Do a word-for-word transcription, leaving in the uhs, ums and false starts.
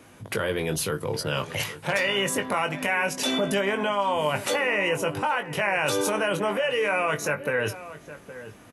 driving in circles now. Hey, it's a podcast. What do you know? Hey, it's a podcast. So there's no video, except there is.